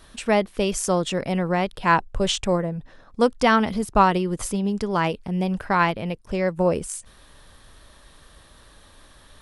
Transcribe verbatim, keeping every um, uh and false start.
A red-faced soldier in a red cap pushed toward him, looked down at his body with seeming delight, and then cried in a clear voice,